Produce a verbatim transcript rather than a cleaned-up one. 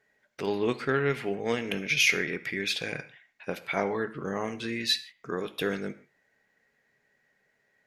The lucrative woolen industry appears to have powered Romsey's growth during the